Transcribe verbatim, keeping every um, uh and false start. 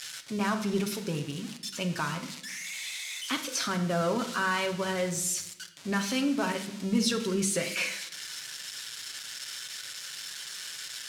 now beautiful baby, thank God. At the time, though, I was nothing but miserably sick.